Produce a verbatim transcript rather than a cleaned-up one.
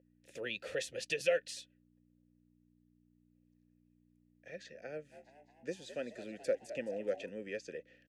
three Christmas desserts. Actually, I've... This was funny because we t- this came out when we watched the movie yesterday.